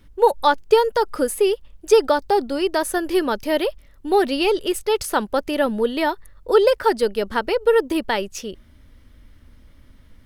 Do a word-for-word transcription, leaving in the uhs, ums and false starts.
ମୁଁ ଅତ୍ୟନ୍ତ ଖୁସି ଯେ ଗତ ଦୁଇ ଦଶନ୍ଧି ମଧ୍ୟରେ ମୋ ରିୟେଲ୍ ଇଷ୍ଟେଟ୍ ସମ୍ପତ୍ତିର ମୂଲ୍ୟ ଉଲ୍ଲେଖଯୋଗ୍ୟ ଭାବେ ବୃଦ୍ଧି ପାଇଛି।